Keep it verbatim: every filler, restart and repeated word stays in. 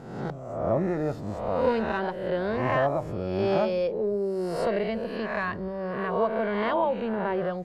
Ou Entrada Franca. Entrada Franca. É, o Sobrevento fica no, na Rua Coronel Albino Bairão